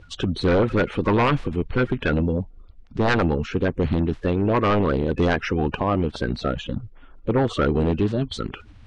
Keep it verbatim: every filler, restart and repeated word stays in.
must observe that for the life of a perfect animal, the animal should apprehend a thing not only at the actual time of sensation, but also when it is absent.